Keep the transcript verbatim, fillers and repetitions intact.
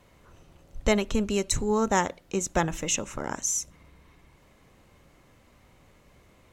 then it can be a tool that is beneficial for us.